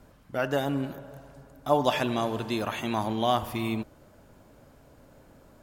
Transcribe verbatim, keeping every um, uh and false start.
بعد أن أوضح الماوردي رحمه الله في